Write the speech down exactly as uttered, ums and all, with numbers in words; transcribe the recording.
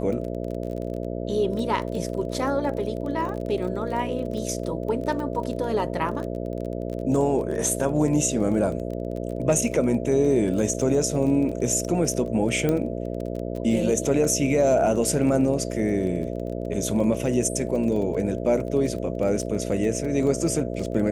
con... Eh, mira, he escuchado la película, pero no la he visto. Cuéntame un poquito de la trama. No, está buenísima, mira. Básicamente la historia son es como stop motion. Y okay. La historia sigue a, a dos hermanos que eh, su mamá fallece cuando en el parto y su papá después fallece. Digo, estos son los primeros